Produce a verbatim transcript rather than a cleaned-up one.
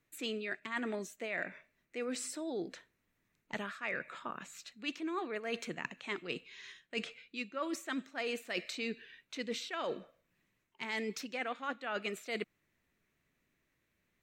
seeing your animals there. They were sold at a higher cost. We can all relate to that, can't we? Like, you go someplace like to, to the show, and to get a hot dog instead of